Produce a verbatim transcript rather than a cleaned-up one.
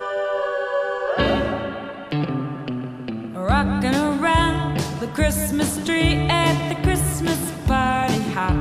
Rocking around the Christmas tree at the Christmas party hop.